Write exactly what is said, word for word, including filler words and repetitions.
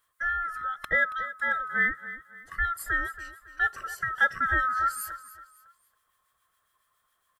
trente-cinq, quatre cent quatre-vingt-dix.